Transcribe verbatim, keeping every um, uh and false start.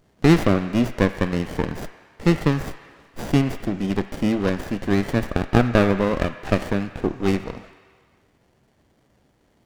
Based on these definitions, patience seems to be the key when situations are unbearable and passion could waver.